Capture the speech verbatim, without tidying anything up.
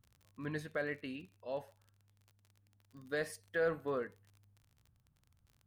Municipality of Westerwoude.